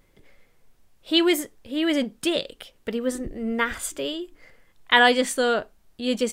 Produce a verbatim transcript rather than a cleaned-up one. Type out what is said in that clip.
he was he was a dick, but he wasn't nasty. And I just thought, you're just